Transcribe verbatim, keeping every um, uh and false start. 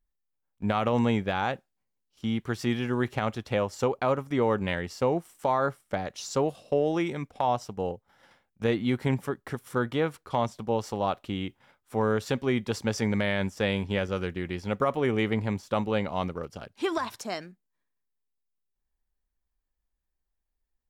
Not only that, he proceeded to recount a tale so out of the ordinary, so far-fetched, so wholly impossible that you can for- forgive Constable Solotki for simply dismissing the man, saying he has other duties, and abruptly leaving him stumbling on the roadside. He left him.